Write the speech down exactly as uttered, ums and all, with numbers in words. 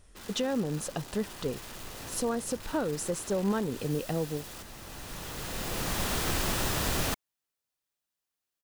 The Germans are thrifty, so I suppose there's still money in the Elbe.